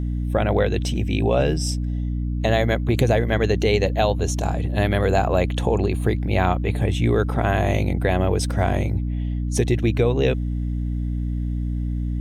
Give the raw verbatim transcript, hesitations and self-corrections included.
in front of where the T V was. And I remember, because I remember the day that Elvis died. And I remember that like totally freaked me out because you were crying and Grandma was crying. So did we go live